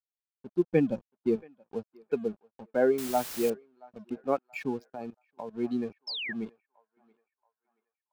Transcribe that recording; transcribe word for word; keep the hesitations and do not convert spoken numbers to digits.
The two panda was suitable for pairing last year but did not show signs of readiness to mate.